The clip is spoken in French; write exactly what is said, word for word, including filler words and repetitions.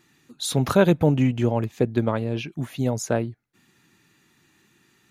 sont très répandus durant les fêtes de mariage ou fiançailles.